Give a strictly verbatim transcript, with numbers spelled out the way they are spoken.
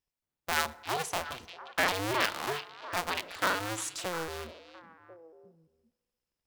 Well, basically, I know, but when it comes to